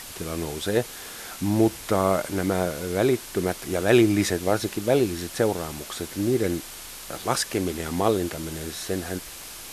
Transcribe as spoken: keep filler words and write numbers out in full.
tila nousee. Mutta nämä välittömät ja välilliset, varsinkin välilliset seuraamukset, niiden laskeminen ja mallintaminen, senhän